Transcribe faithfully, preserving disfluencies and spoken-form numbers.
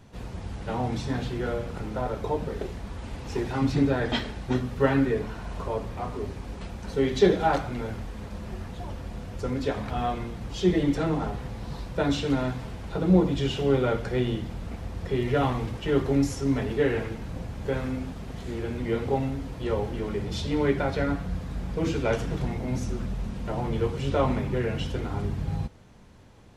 然后我们现在是一个很大的 corporate， 所以他们现在 rebranded called Upgrade。所以这个 app 呢，怎么讲？嗯，是一个 internal app， 但是呢，它的目的就是为了可以可以让这个公司每一个人跟你的员工有有联系，因为大家都是来自不同的公司，然后你都不知道每个人是在哪里。